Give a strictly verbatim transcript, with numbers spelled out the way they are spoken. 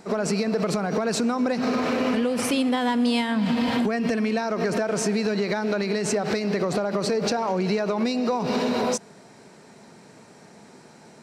Con la siguiente persona, ¿cuál es su nombre? Lucinda Damián. Cuente el milagro que usted ha recibido llegando a la iglesia Pentecostal La Cosecha hoy día domingo.